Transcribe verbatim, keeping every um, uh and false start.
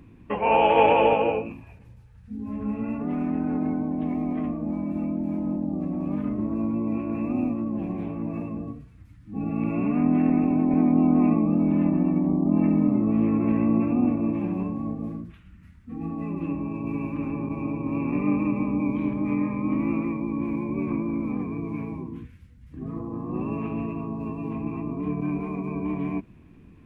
Home.